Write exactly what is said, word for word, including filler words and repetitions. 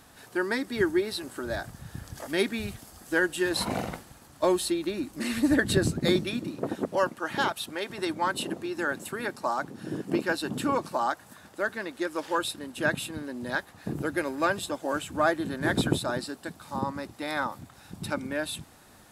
There may be a reason for that. Maybe they're just O C D. Maybe they're just A D D. Or perhaps maybe they want you to be there at three o'clock because at two o'clock they're going to give the horse an injection in the neck. They're going to lunge the horse, ride it and exercise it to calm it down, to miss